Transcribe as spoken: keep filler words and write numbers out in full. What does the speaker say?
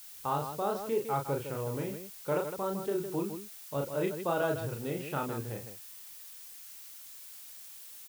आसपास के आकर्षणों में कडप्पांचल पुल और अरिप्पारा झरने शामिल हैं।